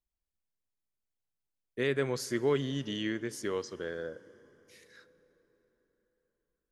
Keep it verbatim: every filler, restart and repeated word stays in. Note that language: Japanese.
えー、でもすごいいい理由ですよ、それ。